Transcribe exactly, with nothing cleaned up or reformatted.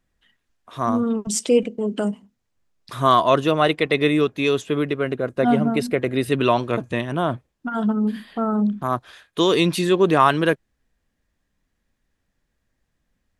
हाँ। हम्म, state quota. हाँ, और जो हमारी कैटेगरी होती है उस पर भी डिपेंड करता है कि हाँ हम हाँ किस कैटेगरी से बिलोंग करते हैं, है ना। हाँ हाँ हाँ। हाँ, तो इन चीजों को ध्यान में रख